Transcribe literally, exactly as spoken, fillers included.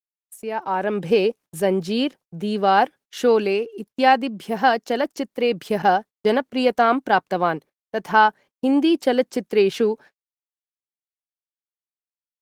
तस्य आरम्भे ज़ञ्जीर्, दीवार्, शोले इत्यादिभ्यः चलच्चित्रेभ्यः जनप्रियतां प्राप्तवान्, तथा हिन्दी चलच्चित्रेषु